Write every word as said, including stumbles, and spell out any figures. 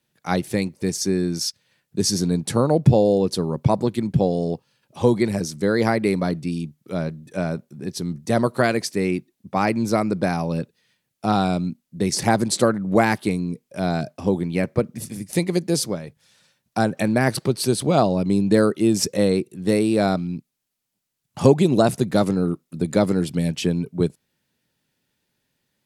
I think this is this is an internal poll. It's a Republican poll. Hogan has very high name I D. Uh, uh, it's a Democratic state. Biden's on the ballot. Um, they haven't started whacking uh, Hogan yet. But th- think of it this way, and, and Max puts this well. I mean, there is a they um, Hogan left the governor the governor's mansion with